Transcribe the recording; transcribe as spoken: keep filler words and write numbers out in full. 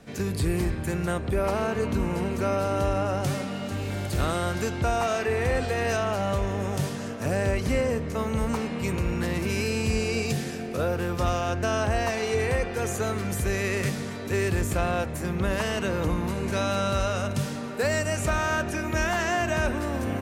तुझे इतना प्यार दूंगा, चांद तारे ले आऊं, है ये तो मुमकिन नहीं, पर वादा है ये कसम से, तेरे साथ मैं रहूंगा, तेरे साथ मैं रहूंगा।